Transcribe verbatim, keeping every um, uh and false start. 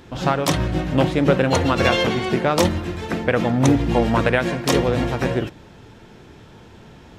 Los aros no siempre tenemos material sofisticado, pero con, con material sencillo podemos hacer circuitos.